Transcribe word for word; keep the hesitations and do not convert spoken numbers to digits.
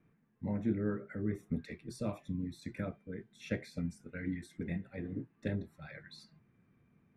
Modular arithmetic is often used to calculate checksums that are used within identifiers.